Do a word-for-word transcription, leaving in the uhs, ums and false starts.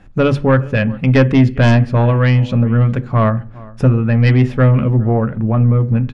Let us work then, and get these bags all arranged on the rim of the car, so that they may be thrown overboard at one movement.